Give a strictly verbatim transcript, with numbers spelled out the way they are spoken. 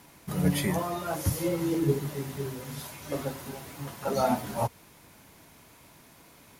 agaciro